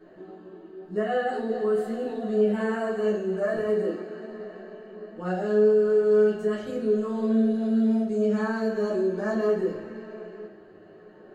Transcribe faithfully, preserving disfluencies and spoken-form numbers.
لا أقسم بهذا البلد وأنت حل بهذا البلد